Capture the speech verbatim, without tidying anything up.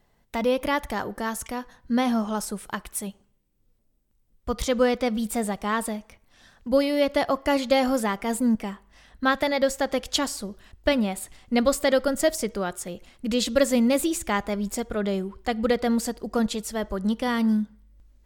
Tady je krátká ukázka mého hlasu v akci. Potřebujete více zakázek? Bojujete o každého zákazníka? Máte nedostatek času, peněz, nebo jste dokonce v situaci, když brzy nezískáte více prodejů, tak budete muset ukončit své podnikání?